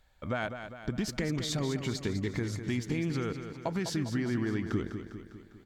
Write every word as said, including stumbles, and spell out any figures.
that, that this game was so interesting because these teams are obviously really, really good.